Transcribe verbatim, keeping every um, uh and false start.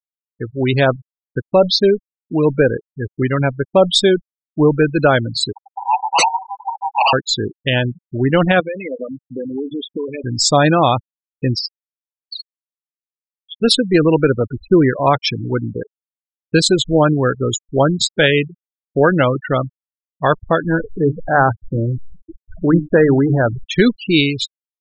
If we have the club suit, we'll bid it. If we don't have the club suit, we'll bid the diamond suit, heart suit. And if we don't have any of them, then we'll just go ahead and sign off. And so this would be a little bit of a peculiar auction, wouldn't it? This is one where it goes one spade, four no trump. Our partner is asking, we say we have two keys